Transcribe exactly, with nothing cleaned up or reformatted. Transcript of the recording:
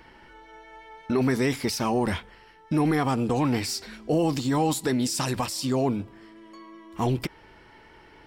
No me dejes ahora, no me abandones, oh Dios de mi salvación. Aunque